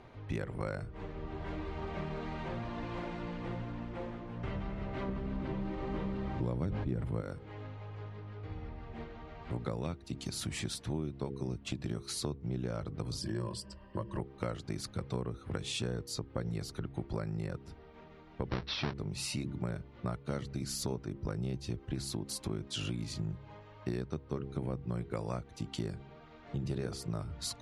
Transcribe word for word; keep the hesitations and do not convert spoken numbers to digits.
первая. Глава первая. В галактике существует около четырехсот миллиардов звезд, вокруг каждой из которых вращаются по нескольку планет. По подсчетам Сигмы, на каждой сотой планете присутствует жизнь. И это только в одной галактике. Интересно, сколько